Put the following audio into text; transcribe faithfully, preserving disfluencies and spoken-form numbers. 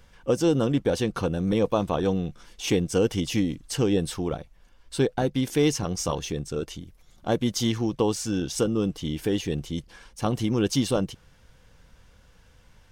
而这个能力表现可能没有办法用选择题去测验出来，所以 I B 非常少选择题， I B 几乎都是申论题、非选题、长题目的计算题。